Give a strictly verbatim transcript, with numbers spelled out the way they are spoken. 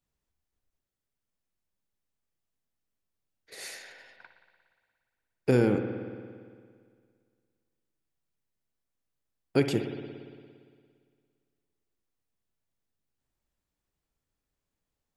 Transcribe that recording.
Euh, ok.